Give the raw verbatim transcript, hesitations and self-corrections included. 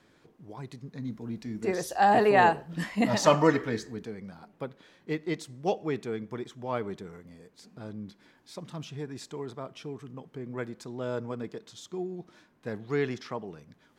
Why didn't anybody do this, do this earlier? uh, so I'm really pleased that we're doing that. But it, it's what we're doing, but it's why we're doing it. And sometimes you hear these stories about children not being ready to learn when they get to school. They're really troubling.